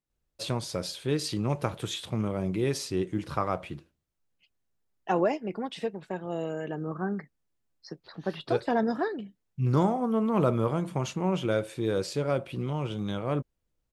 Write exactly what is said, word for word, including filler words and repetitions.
Patience, ça se fait. Sinon, tarte au citron meringuée, c'est ultra rapide. Ah ouais, mais comment tu fais pour faire euh, la meringue? Ça te prend pas du temps Euh, de faire la meringue? non, non, non, la meringue, franchement, je la fais assez rapidement en général.